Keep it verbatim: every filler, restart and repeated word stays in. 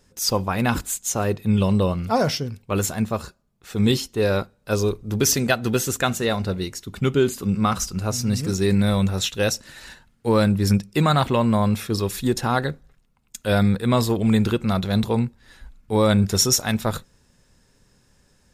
zur Weihnachtszeit in London. Ah ja, schön. Weil es einfach für mich der, also du bist den, du bist das ganze Jahr unterwegs. Du knüppelst und machst und hast mhm. du nicht gesehen, ne, und hast Stress. Und wir sind immer nach London für so vier Tage, ähm, immer so um den dritten Advent rum. Und das ist einfach